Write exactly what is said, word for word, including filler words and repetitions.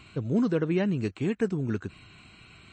மூணு தடவையா நீங்க கேட்டது உங்களுக்கு